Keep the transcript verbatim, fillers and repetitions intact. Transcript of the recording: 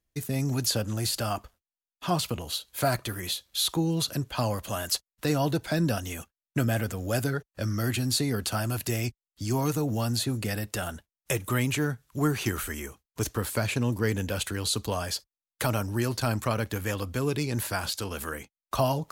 everything would suddenly stop. Hospitals, factories, schools, and power plants, they all depend on you. No matter the weather, emergency, or time of day, you're the ones who get it done. At Grainger, we're here for you with professional-grade industrial supplies. Count on real-time product availability and fast delivery. Call,